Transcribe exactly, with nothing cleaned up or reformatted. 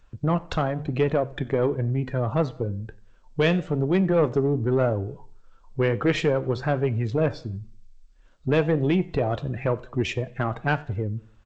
not time to get up to go and meet her husband, when from the window of the room below, where Grisha was having his lesson, Levin leaped out and helped Grisha out after him.